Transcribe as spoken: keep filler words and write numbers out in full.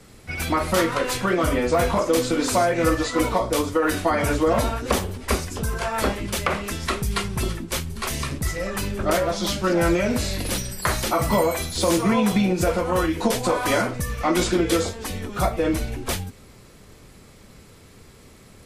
My favourite, spring onions. I cut those to the side and I'm just going to cut those very fine as well. Alright, that's the spring onions. I've got some green beans that I've already cooked up here. I'm just going to just cut them